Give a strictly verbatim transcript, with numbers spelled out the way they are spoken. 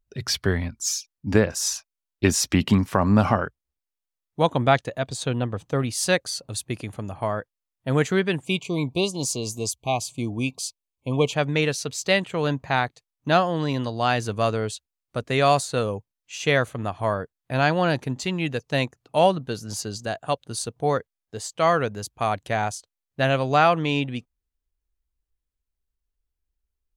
experience. This is Speaking from the Heart. Welcome back to episode number thirty-six of Speaking from the Heart, in which we've been featuring businesses this past few weeks in which have made a substantial impact not only in the lives of others, but they also share from the heart. And I want to continue to thank all the businesses that helped to support the start of this podcast that have allowed me to be